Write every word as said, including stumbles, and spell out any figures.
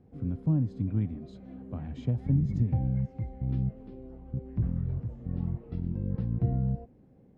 from the finest ingredients by our chef and his team.